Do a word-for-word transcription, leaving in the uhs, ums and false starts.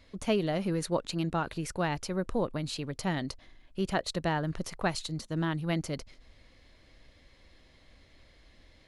Taylor, who is watching in Berkeley Square, to report when she returned. He touched a bell and put a question to the man who entered.